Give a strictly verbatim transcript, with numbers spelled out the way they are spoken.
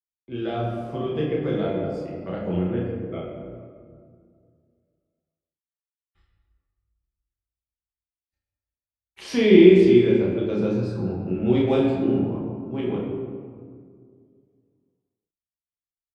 La fruta hay que pelarla, sí, para comerla hay que pelarla. Sí, sí, de esa fruta se hace como un muy buen zumo, vamos, muy bueno.